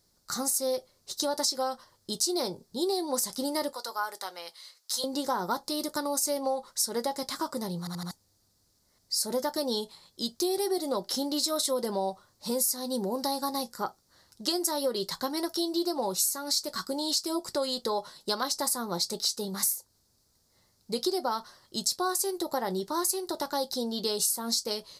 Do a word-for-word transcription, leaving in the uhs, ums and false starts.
完成、引き渡しがいちねん、にねんも先になることがあるため、金利が上がっている可能性もそれだけ高くなります。それだけに一定レベルの金利上昇でも返済に問題がないか、現在より高めの金利でも試算して確認しておくといいと山下さんは指摘しています。できれば いちパーセント から にパーセント 高い金利で試算して